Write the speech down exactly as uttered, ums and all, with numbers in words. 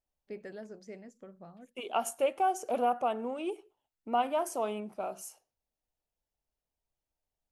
Repites las opciones, por favor. Sí, aztecas, Rapa Nui, mayas o incas.